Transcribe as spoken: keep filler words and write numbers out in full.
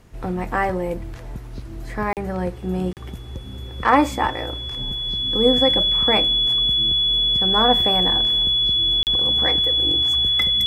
on my eyelid, trying to like make eyeshadow. It leaves like a print, which I'm not a fan of. Little print it leaves.